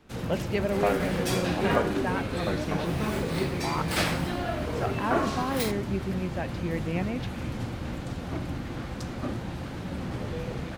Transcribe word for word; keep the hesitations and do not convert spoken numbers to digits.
Let's give it away. We're going to really that conversation. So as a buyer, you can use that to your advantage.